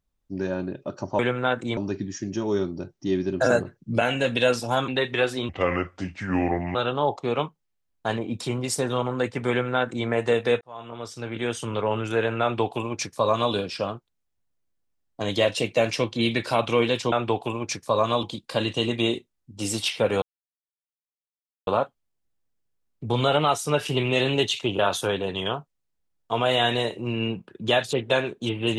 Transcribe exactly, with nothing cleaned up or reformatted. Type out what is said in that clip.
de yani Bölümler iyi. kafamdaki düşünce o yönde diyebilirim Evet, sana. ben de biraz hem de biraz internetteki yorumlarını okuyorum. Hani ikinci sezonundaki bölümler IMDb puanlamasını biliyorsundur. On üzerinden dokuz buçuk falan alıyor şu an. Hani gerçekten çok iyi bir kadroyla çok dokuz buçuk falan al kaliteli bir dizi çıkarıyorlar. Bunların aslında filmlerinin de çıkacağı söyleniyor. Ama yani m, gerçekten izlediğim